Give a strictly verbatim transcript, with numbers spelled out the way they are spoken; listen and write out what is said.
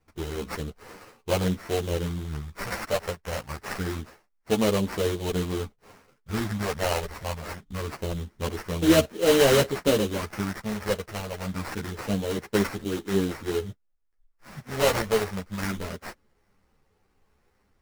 periods and running formatting and stuff like that, like save, format, unsave, whatever. The reason do it now, it's not, not as fun, not as fun. So you have to, oh yeah, you have to start over, so which means you have a command on Windows City somewhere, which basically is your running version of command docs.